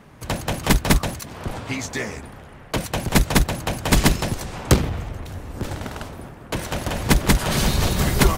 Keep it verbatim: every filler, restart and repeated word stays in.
He's dead.